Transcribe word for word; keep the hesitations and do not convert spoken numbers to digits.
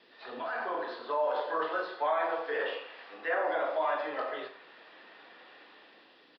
So my focus is always first, let's find the fish. And then we're going to fine tune our presentation.